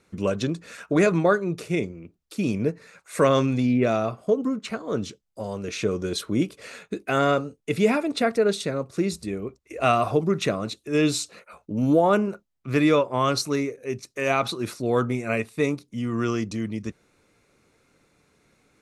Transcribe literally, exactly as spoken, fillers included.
legend. We have Martin King Keen from the uh, Homebrew Challenge on the show this week. Um, if you haven't checked out his channel, please do. Uh, Homebrew Challenge. There's one video, honestly, it's, it absolutely floored me, and I think you really do need to